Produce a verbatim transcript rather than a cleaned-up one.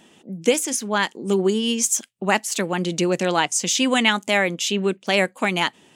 This is what Louise Webster wanted to do with her life. So she went out there and she would play her cornet.